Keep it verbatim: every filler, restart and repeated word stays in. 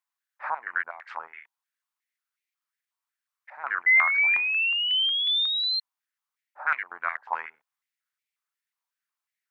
Heterodoxy. Heterodoxy. Heterodoxy.